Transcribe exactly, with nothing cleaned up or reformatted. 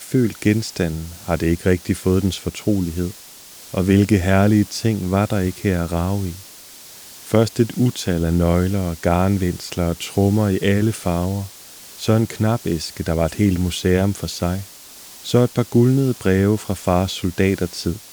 følt genstanden, har det ikke rigtig fået dens fortrolighed. Og hvilke herlige ting var der ikke her at rage i. Først et utal af nøgler og garnvindsler og trommer i alle farver. Så en knapæske, der var et helt museum for sig. Så et par guldnede breve fra fars soldatertid,